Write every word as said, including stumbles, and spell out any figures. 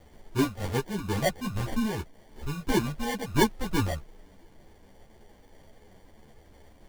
এই বালকের গলা কি বসিয়ে শুনতে রীতিমতো দেখতে পেলাম।